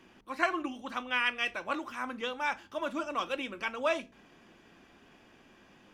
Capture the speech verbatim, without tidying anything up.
ก็ใช่มึงดูกูทำงานไงแต่ว่าลูกค้ามันเยอะมากก็มาช่วยกันหน่อยก็ดีเหมือนกันนะเว้ย